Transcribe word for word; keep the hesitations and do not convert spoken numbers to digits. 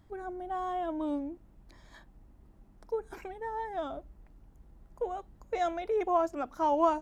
กูทำไม่ได้อะมึงกูทำไม่ได้อะกูว่ากูยังไม่ดีพอสำหรับเขาอะ